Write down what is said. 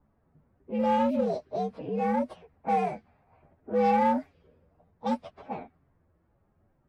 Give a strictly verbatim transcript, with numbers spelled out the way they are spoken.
Mary is not a real actor.